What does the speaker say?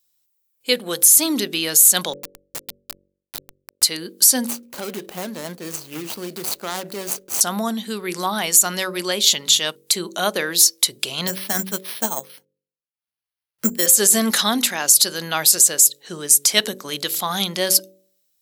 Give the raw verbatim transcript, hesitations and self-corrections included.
It would seem to be a simple to, since codependent is usually described as someone who relies on their relationship to others to gain a sense of self. This is in contrast to the narcissist, who is typically defined as